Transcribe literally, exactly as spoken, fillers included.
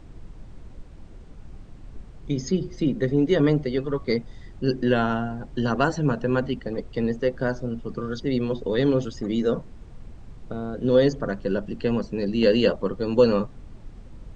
Y sí, sí, definitivamente, yo creo que la, la base matemática en- que en este caso nosotros recibimos o hemos recibido, ah, no es para que la apliquemos en el día a día, porque, bueno,